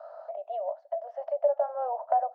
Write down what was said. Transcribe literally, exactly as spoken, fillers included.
competitivos. Entonces estoy tratando de buscar